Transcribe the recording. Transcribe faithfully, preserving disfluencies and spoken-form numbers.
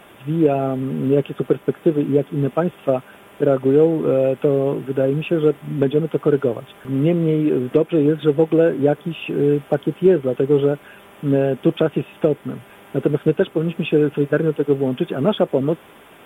rozwija, jakie są perspektywy i jak inne państwa reagują, to wydaje mi się, że będziemy to korygować. Niemniej dobrze jest, że w ogóle jakiś pakiet jest, dlatego że tu czas jest istotny. Natomiast my też powinniśmy się solidarnie do tego włączyć, a nasza pomoc